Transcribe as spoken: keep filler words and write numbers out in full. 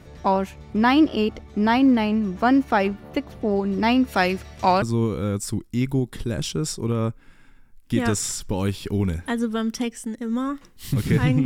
और nine eight nine nine one five six four nine five. Also äh, zu Ego-Clashes oder geht ja. das bei euch ohne? Also beim Texten immer. Okay.